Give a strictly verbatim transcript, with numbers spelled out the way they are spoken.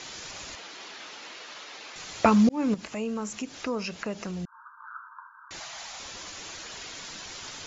по-моему твои мозги тоже к этому